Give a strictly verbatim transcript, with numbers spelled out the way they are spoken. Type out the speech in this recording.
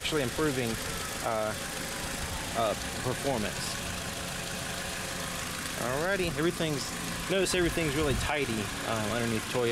Actually improving uh, uh, performance. Alrighty, everything's, notice everything's really tidy uh, underneath Toyota.